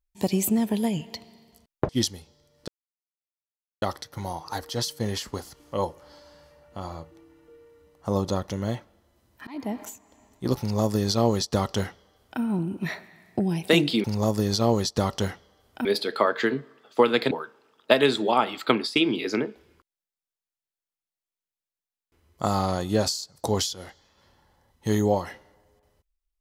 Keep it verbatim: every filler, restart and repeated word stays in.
But he's never late. Excuse me. Doctor Kamal, I've just finished with... Oh. Uh... Hello, Doctor May. Hi, Dex. You're looking lovely as always, Doctor. Oh, why? Thank you. Looking lovely as always, Doctor. Oh. Mister Cartron, for the board. That is why you've come to see me, isn't it? Uh, yes, of course, sir. Here you are.